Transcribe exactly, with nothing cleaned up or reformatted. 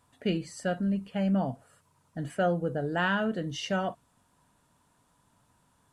The piece suddenly came off and fell with a loud and sharp